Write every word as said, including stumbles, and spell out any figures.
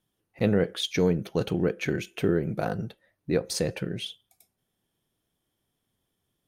Hendrix joined Little Richard's touring band, The Upsetters.